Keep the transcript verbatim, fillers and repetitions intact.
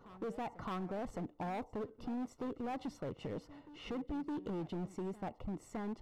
is that Congress and all thirteen state legislatures should be the agencies that consent